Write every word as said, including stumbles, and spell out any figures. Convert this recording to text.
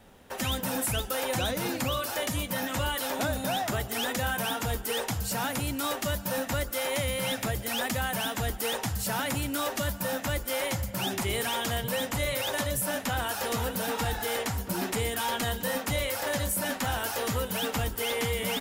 जी जनवरी बज नगारा बज शाही नौबत बजे बज नगारा बज शाही नौबत बजे मुझे राणल जे कर सदा ढोल बजे मुझे राणल जे कर सदा ढोल बजे।